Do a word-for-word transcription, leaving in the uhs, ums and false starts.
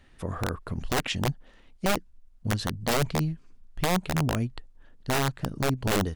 For her complexion, it was a dainty pink and white, delicately blended.